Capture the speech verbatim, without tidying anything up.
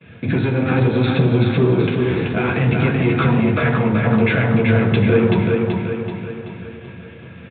Because it enables us to move forward uh, and to get the economy back on, back on the track we're trying to build.